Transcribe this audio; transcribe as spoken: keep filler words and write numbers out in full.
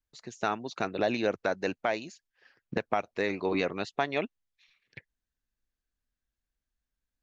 que estaban buscando la libertad del país de parte del gobierno español.